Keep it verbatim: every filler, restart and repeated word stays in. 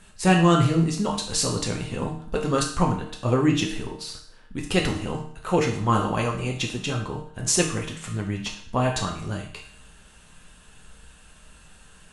San Juan Hill is not a solitary hill, but the most prominent of a ridge of hills, with Kettle Hill a quarter of a mile away on the edge of the jungle and separated from the ridge by a tiny lake.